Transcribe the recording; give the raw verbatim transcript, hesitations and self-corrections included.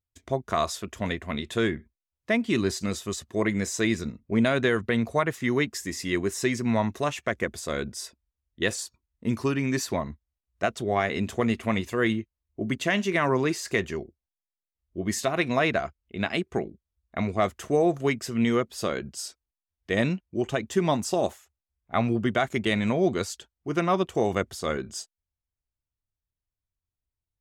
podcast for twenty twenty-two. Thank you, listeners, for supporting this season. We know there have been quite a few weeks this year with Season one flashback episodes. Yes, including this one. That's why in twenty twenty-three, we'll be changing our release schedule. We'll be starting later, in April, and we'll have twelve weeks of new episodes. Then, we'll take two months off, and we'll be back again in August with another twelve episodes.